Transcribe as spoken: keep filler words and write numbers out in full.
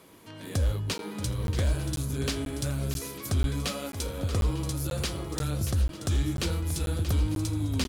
Я помню каждый раз твой лото роза в раз в диком саду.